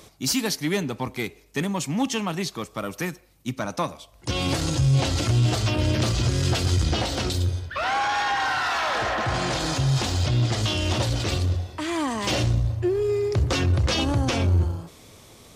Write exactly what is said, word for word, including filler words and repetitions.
Y siga escribiendo, porque tenemos muchos más discos para usted y para todos.